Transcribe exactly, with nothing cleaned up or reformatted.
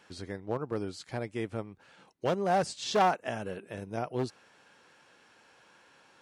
Again, Warner Brothers kind of gave him one last shot at it, and that was